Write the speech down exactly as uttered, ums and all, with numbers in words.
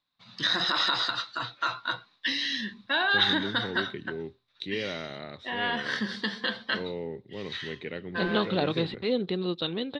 Cogerle un hobby que yo quiera hacer. O, bueno, me quiera comprar. No, claro que sí, entiendo totalmente.